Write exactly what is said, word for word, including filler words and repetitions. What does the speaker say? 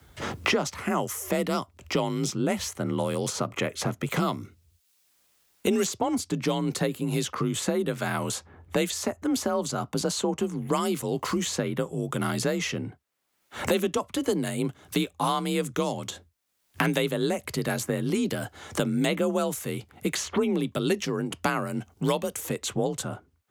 Just how fed up John's less than loyal subjects have become. In response to John taking his crusader vows, they've set themselves up as a sort of rival crusader organisation. They've adopted the name the Army of God, and they've elected as their leader the mega-wealthy, extremely belligerent Baron Robert Fitzwalter.